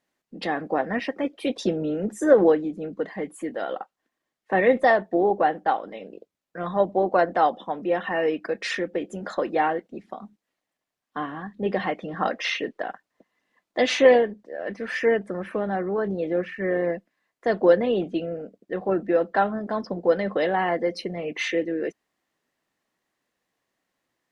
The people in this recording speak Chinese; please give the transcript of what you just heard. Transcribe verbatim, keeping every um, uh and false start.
展馆，但是那具体名字我已经不太记得了，反正在博物馆岛那里。然后博物馆岛旁边还有一个吃北京烤鸭的地方啊，那个还挺好吃的。但是呃，就是怎么说呢，如果你就是在国内已经或者比如刚刚从国内回来再去那里吃，就有